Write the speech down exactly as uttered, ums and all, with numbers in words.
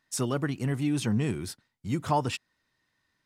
Celebrity interviews or news, you call the